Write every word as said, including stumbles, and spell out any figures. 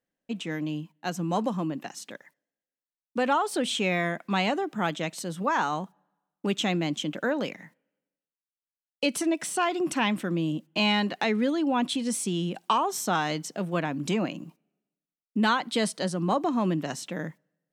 my journey as a mobile home investor, but also share my other projects as well, which I mentioned earlier. It's an exciting time for me, and I really want you to see all sides of what I'm doing, not just as a mobile home investor,